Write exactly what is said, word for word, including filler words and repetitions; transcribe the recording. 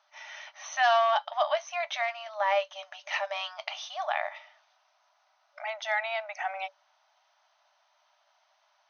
So, what was your journey like in becoming a healer? My journey in becoming a